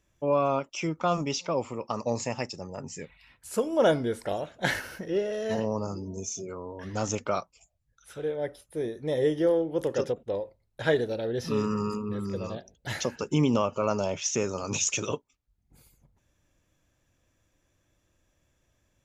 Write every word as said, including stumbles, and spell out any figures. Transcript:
ここは休館日しかお風呂、あの、温泉入っちゃダメなんですよ。そうなんですか？ええ、そうなんですよ。なぜか。それはきつい。ね、営業後とちょ、かちょっと入れたら嬉うしいですけどーん、ね。ちょっと意味のわからない不制度なんですけど。